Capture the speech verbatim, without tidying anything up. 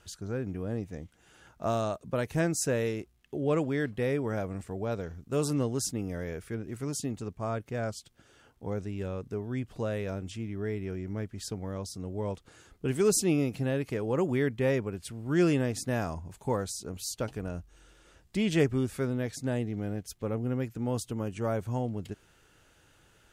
because I didn't do anything. Uh, but I can say, what a weird day we're having for weather. Those in the listening area, if you're if you're listening to the podcast or the uh, the replay on G D Radio, you might be somewhere else in the world. But if you're listening in Connecticut, what a weird day, but it's really nice now. Of course, I'm stuck in a D J booth for the next ninety minutes, but I'm going to make the most of my drive home with the